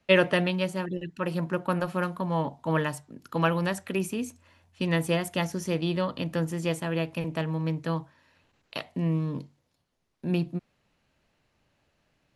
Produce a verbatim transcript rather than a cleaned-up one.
Pero también ya se abrió, por ejemplo, cuando fueron como, como las, como algunas crisis financieras que han sucedido, entonces ya sabría que en tal momento eh, mm, mi,